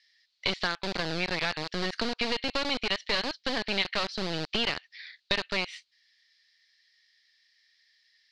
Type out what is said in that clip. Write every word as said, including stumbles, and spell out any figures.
estaba comprando mi regalo. Entonces, como que ese tipo de mentiras piadosas, pues al fin y al cabo son mentiras. Pero pues,